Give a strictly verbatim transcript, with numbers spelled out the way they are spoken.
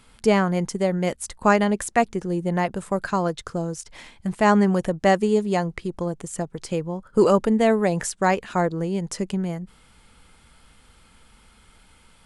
down into their midst quite unexpectedly the night before college closed, and found them with a bevy of young people at the supper table, who opened their ranks right heartily and took him in.